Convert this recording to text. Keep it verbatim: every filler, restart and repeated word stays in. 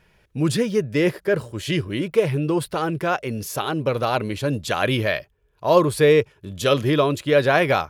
مجھے یہ دیکھ کر خوشی ہوئی کہ ہندوستان کا انسان بردار مشن جاری ہے اور اسے جلد ہی لانچ کیا جائے گا۔